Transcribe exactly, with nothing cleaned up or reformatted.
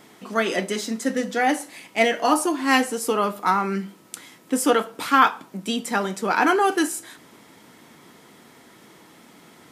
Great addition to the dress, and it also has the sort of um the sort of pop detailing to it. I don't know if this